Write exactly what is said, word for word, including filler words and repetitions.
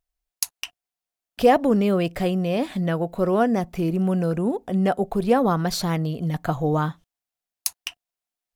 Kiambu nĩ yũĩkaine na gũkorwo na tĩĩri mũnoru na ũkũria wa macani na kahũa.